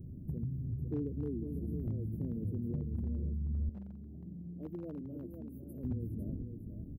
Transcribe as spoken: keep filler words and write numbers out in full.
All it needs is a pair of trainers in the open ground. I'll be running marathons for ten years now.